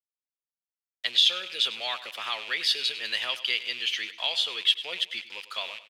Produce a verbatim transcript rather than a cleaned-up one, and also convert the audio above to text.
and served as a marker for how racism in the healthcare industry also exploits people of color